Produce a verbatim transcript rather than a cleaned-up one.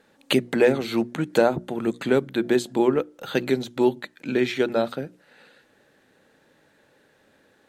Kepler joue plus tard pour le club de baseball Regensburg Legionäre.